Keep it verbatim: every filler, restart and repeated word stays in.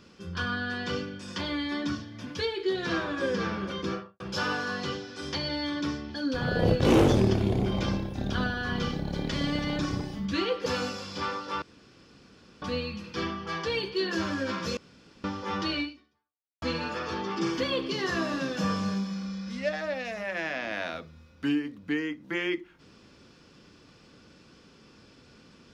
I am bigger. I am alive. I am bigger. Big, bigger. Big, big, big, bigger. Yeah! Big, big, big.